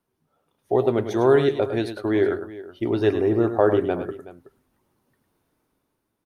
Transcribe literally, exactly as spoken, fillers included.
For the majority of his career, he was a Labour Party member.